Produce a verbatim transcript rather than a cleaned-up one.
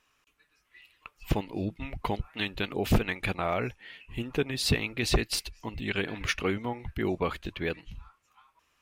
Von oben konnten in den offenen Kanal Hindernisse eingesetzt und ihre Umströmung beobachtet werden.